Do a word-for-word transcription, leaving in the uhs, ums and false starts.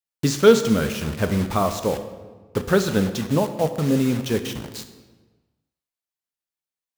His first motion having passed off, the President did not offer many objections.